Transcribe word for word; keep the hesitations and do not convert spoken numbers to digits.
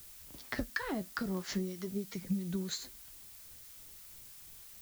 Какая кровь у ядовитых медуз?